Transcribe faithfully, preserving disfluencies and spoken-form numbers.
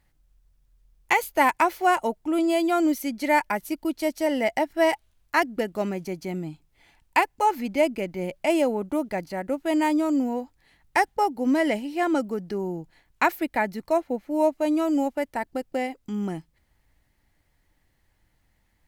Ester afɔa oklu nye nyɔnu si dzra atikutsetse le eƒe agbe gɔmedzedze me. Ekpɔ viɖe geɖe eye wòɖo gadzraɖoƒe na nyɔnuwo. Ekpɔ gome le xexea me godoo. Afrika dukɔ ƒoƒuwo ƒe nyɔnuwo ƒe takpekpe me.